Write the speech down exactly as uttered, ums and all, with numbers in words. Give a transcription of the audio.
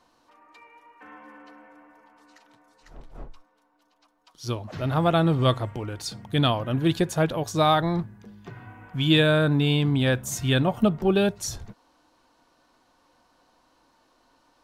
So, dann haben wir da eine Worker Bullet. Genau, dann würde ich jetzt halt auch sagen, wir nehmen jetzt hier noch eine Bullet.